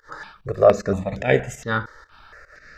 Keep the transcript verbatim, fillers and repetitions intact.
Будь ласка, звертайтеся.